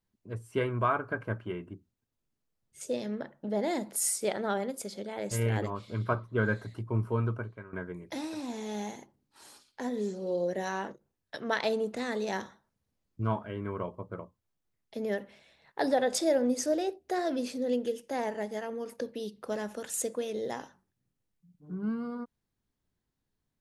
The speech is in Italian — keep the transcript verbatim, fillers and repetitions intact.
eh, sia in barca che a piedi. Sì, ma Venezia, no, Venezia c'è le Eh strade. no, infatti ti ho detto ti confondo perché non è Venezia. Eh, allora, ma è in Italia? No, è in Europa però. È in Eur- Allora, c'era un'isoletta vicino all'Inghilterra che era molto piccola, forse quella. Mm,